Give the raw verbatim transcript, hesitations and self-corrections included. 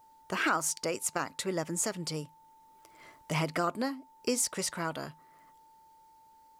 The house dates back to eleven seventy. The head gardener is Chris Crowder.